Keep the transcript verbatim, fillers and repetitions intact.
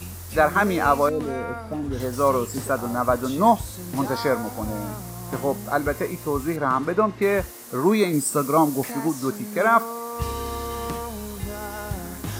در همین اوایل اسفند هزار و سیصد و نود و نه منتشر میکنه که خب البته این توضیح رو هم بدم که روی اینستاگرام گفتگو دو تیکه رفت